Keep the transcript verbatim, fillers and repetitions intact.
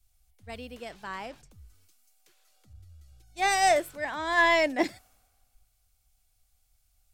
Ready to get vibed? Yes, we're on.